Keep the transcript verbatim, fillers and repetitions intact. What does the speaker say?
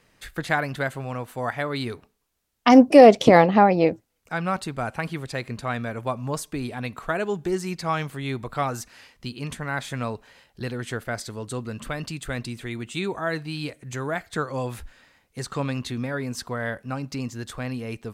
for chatting to F M one oh four. How are you? I'm good, Kieran. How are you? I'm not too bad. Thank you for taking time out of what must be an incredible busy time for you, because the International Literature Festival Dublin twenty twenty-three, which you are the director of, is coming to Merrion Square nineteenth to the twenty-eighth of